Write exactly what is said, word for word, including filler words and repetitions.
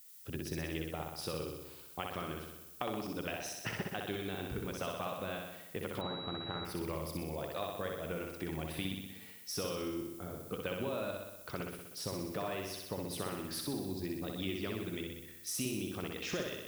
put us in any of that. So I kind of, I wasn't the best at doing that and putting myself out there. If a client kind of cancelled, I was more like, oh, great, I don't have to be on my feet. So, uh, but there were kind of some guys from the surrounding schools, in like years younger than me, seeing me kind of get shredded